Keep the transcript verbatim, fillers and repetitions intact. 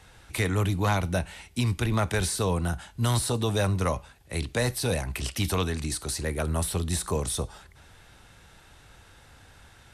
che lo riguarda in prima persona, Non so dove andrò, e il pezzo e anche il titolo del disco si lega al nostro discorso.